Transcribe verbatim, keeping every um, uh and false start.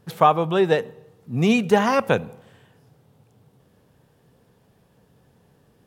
probably that need to happen.